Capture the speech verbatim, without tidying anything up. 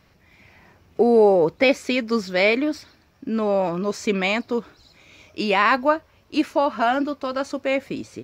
o tecidos velhos no, no cimento e água e forrando toda a superfície.